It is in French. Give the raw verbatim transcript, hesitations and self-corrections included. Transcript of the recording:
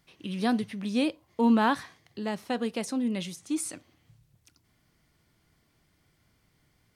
Il vient de publier Omar, la fabrication d'une injustice.